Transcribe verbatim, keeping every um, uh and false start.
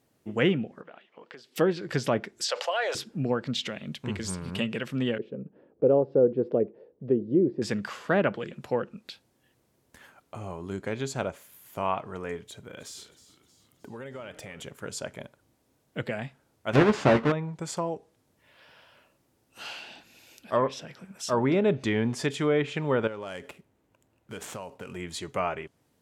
way more valuable because first, because like supply is more constrained because mm-hmm. you can't get it from the ocean, but also just like the use is incredibly important. Oh, Luke, I just had a thought related to this. We're going to go on a tangent for a second. Okay. Are they recycling the salt? Are, recycling the salt. Are we in a Dune situation where they're like, the salt that leaves your body?